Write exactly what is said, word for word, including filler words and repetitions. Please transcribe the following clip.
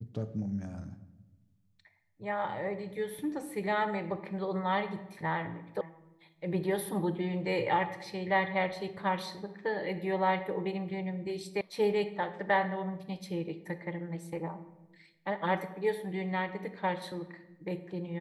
Takmam yani. Ya öyle diyorsun da Selami bakayım da onlar gittiler mi? Bir de- E, biliyorsun bu düğünde artık şeyler her şey karşılıklı. E, diyorlar ki o benim düğünümde işte çeyrek taktı, ben de onunkine çeyrek takarım mesela. Yani artık biliyorsun düğünlerde de karşılık bekleniyor.